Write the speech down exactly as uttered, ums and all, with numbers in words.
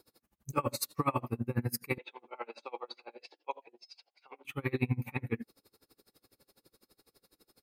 Dogs sprawled and then escaped from various oversized pockets, some trailing handkerchiefs.